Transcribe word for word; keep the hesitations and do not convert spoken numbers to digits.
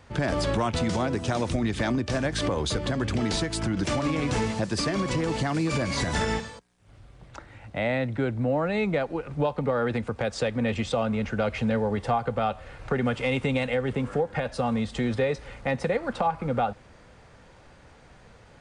Pets, brought to you by the California Family Pet Expo, September twenty-sixth through the twenty-eighth at the San Mateo County Event Center. And good morning. Uh, welcome to our Everything for Pets segment, as you saw in the introduction there, where we talk about pretty much anything and everything for pets on these Tuesdays. And today we're talking about